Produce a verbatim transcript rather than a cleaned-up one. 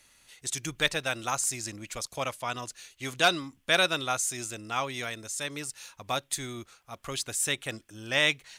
is to do better than last season, which was quarterfinals. You've done better than last season. Now you are in the semis, about to approach the second leg.